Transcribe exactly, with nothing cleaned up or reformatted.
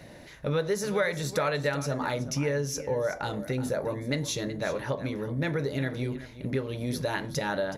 But this is where I just jotted down some ideas or um, things that were mentioned that would help me remember the interview and be able to use that data